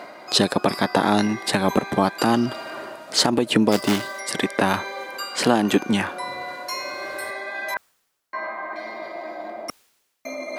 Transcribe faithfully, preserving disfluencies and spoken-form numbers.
jaga perkataan, jaga perbuatan. Sampai jumpa di cerita selanjutnya.